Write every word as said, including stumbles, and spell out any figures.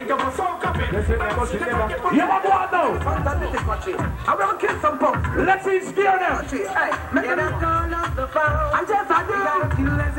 You want one now? I'm gonna kill some punks. Let's inspire them. Hey, make them call up the phone. I'm just a dude.